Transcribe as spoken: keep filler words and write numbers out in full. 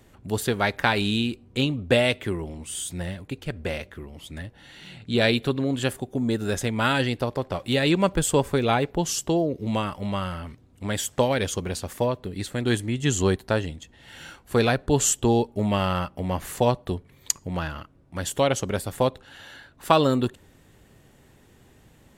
você vai cair em backrooms, né? O que que é backrooms, né? E aí todo mundo já ficou com medo dessa imagem e tal, tal, tal. E aí uma pessoa foi lá e postou uma, uma, uma história sobre essa foto. Isso foi em dois mil e dezoito, tá, gente? Foi lá e postou uma, uma foto, uma, uma história sobre essa foto, falando que